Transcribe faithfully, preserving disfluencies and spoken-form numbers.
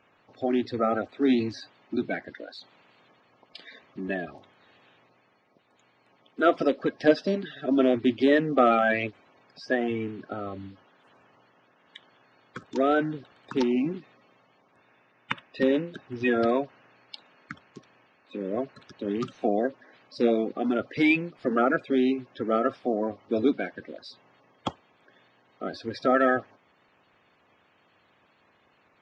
pointing to router three's loopback address. Now, now for the quick testing, I'm going to begin by saying um, run ping ten dot zero dot zero dot three dot four. So I'm going to ping from router three to router four the loopback address. Alright, so we start our